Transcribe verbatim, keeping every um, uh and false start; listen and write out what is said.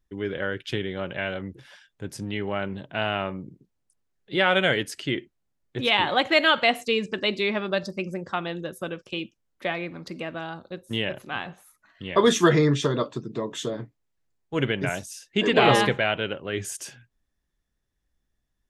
with Eric cheating on Adam. That's a new one. Um, yeah, I don't know. It's cute. It's yeah, cute. Like they're not besties, but they do have a bunch of things in common that sort of keep dragging them together. It's yeah. it's nice. Yeah. I wish Raheem showed up to the dog show. Would have been it's, nice. He did yeah. ask about it at least.